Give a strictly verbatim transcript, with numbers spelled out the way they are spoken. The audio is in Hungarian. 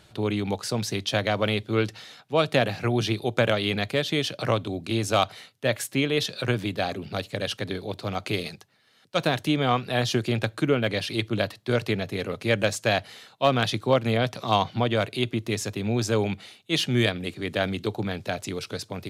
Tóriumok szomszédságában épült. Walter Rózsi operaénekes és Radó Géza textil és rövidáru nagykereskedő otthonaként. Tatár Tímea elsőként a különleges épület történetéről kérdezte Almási Kornélt, a Magyar Építészeti Múzeum és Műemlékvédelmi Dokumentációs Központ